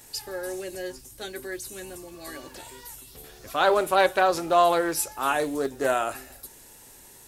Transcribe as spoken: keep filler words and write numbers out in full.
for when the Thunderbirds win the Memorial Cup. If I won five thousand dollars, I would uh,